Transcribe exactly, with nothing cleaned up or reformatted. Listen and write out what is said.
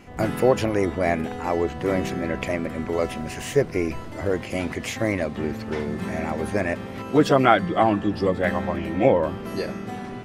Unfortunately, when I was doing some entertainment in Biloxi, Mississippi, Hurricane Katrina blew through, and I was in it. Which I'm not, I don't do drugs, alcohol anymore. Yeah.